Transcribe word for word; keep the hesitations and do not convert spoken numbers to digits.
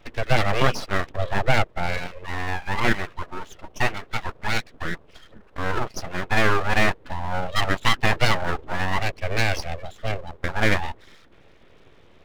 Italiano mocno rozmawiała, ale nie było skończone tego projektu. Rówce na dają roku, zawysokie dało, bo ręce męża, bo słynna była.